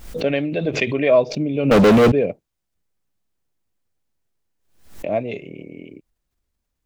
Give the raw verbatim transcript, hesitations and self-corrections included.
döneminde de Feguli altı milyon ödeniyordu ya. Yani